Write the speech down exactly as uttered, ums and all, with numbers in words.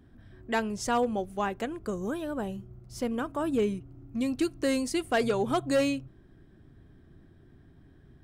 Đằng sau một vài cánh cửa nha các bạn, xem nó có gì. Nhưng trước tiên ship phải dụ Huggy.